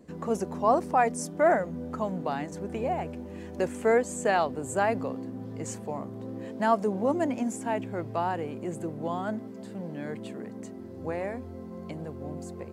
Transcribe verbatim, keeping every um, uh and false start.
Because the qualified sperm combines with the egg. The first cell, the zygote, is formed. Now the woman inside her body is the one to nurture it. Where? In the womb space.